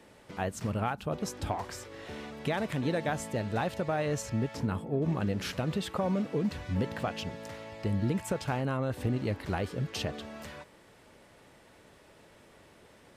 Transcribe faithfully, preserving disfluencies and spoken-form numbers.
als Moderator des Talks. Gerne kann jeder Gast, der live dabei ist, mit nach oben an den Stammtisch kommen und mitquatschen. Den Link zur Teilnahme findet ihr gleich im Chat.